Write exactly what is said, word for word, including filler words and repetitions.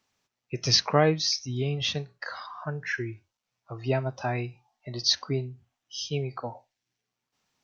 It describes the ancient country of Yamatai and its queen Himiko.